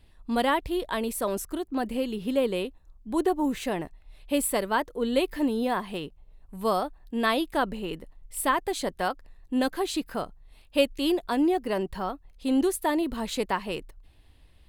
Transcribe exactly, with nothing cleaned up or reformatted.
मराठी आणि संस्कृतमध्ये लिहिलेले बुधभूषण हे सर्वात उल्लेखनीय आहे व नायिकाभेद, सातशतक, नखशिख हे तीन अन्य ग्रंथ हिंदुस्तानी भाषेत आहेत.